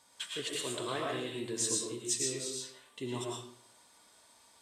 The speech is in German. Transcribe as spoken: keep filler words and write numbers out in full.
spricht von drei Reden des Sulpicius, die noch